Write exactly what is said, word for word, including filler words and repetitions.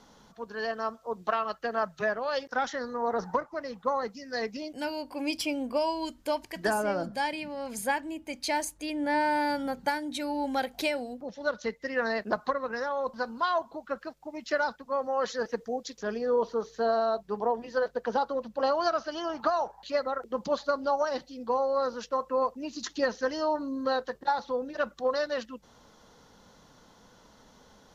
подредена отбраната на Беро и страшно разбъркване и гол един на един. Много комичен гол. Топката да, се да, да. удари в задните части на Натанджело Маркело. В удар центриране на първа гледала за малко какъв комичен автогол можеше да се получи. Салино с а, добро влизане в наказателното поле. Удара Салино и гол. Хебър допусна много ефтин гол, защото нисичкия Салино така се умира поне между